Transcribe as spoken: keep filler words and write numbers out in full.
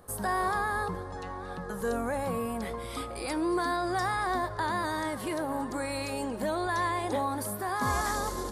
Stop the rain in my life. You bring the light. Wanna stop